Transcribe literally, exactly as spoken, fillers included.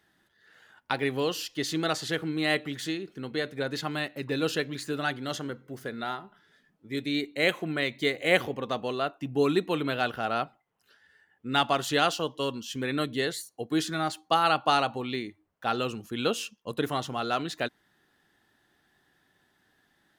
Ακριβώς, και σήμερα σας έχουμε μια έκπληξη, την οποία την κρατήσαμε εντελώς έκπληξη, δεν το ανακοινώσαμε πουθενά, διότι έχουμε και έχω πρώτα απ' όλα την πολύ πολύ μεγάλη χαρά να παρουσιάσω τον σημερινό guest, ο οποίος είναι ένας πάρα πάρα πολύ καλός μου φίλος, ο Τρίφωνας ο Μαλάμης.